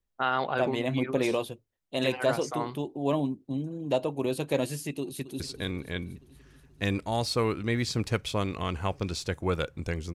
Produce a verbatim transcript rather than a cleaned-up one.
Ah, algún También es muy virus. peligroso. En el Tienes caso, tú, razón. tú, bueno, un, un dato curioso que no sé si tú, si tú, and and and also maybe some tips on on helping to stick with it and things.